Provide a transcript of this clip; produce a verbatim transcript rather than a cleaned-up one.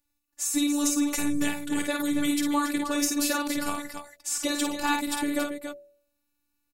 Seamlessly connect with every major marketplace and shopping cart. Schedule package pickup.